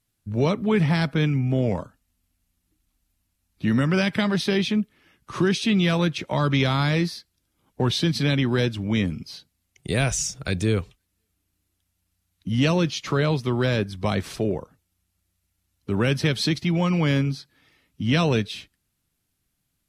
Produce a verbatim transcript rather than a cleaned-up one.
What would happen more? Do you remember that conversation? Christian Yelich R B Is or Cincinnati Reds wins? Yes, I do. Yelich trails the Reds by four. The Reds have sixty-one wins. Yelich